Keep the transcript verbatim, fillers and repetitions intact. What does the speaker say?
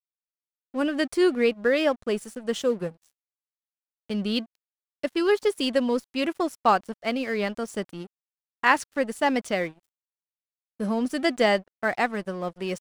one of the two great burial places of the shoguns. Indeed, if you wish to see the most beautiful spots of any Oriental city, ask for the cemeteries. The homes of the dead are ever the loveliest